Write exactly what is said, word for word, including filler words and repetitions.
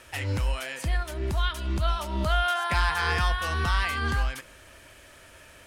Ignore it. Till the point we blow up. Sky high off of my enjoyment.